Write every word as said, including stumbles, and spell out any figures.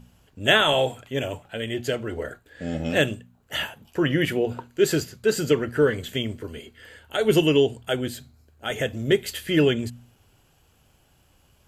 Now, you know, I mean, it's everywhere. Mm-hmm. And per usual, this is this is a recurring theme for me. I was a little, I was, I had mixed feelings